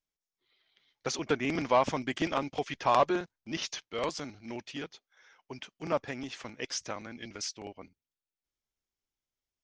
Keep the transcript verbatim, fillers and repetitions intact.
Das Unternehmen war von Beginn an profitabel, nicht börsennotiert und unabhängig von externen Investoren.